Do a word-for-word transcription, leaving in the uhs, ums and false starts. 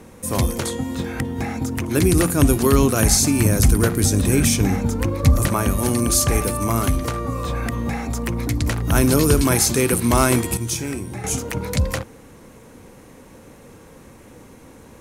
thought. Let me look on the world I see as the representation of my own state of mind. I know that my state of mind can change.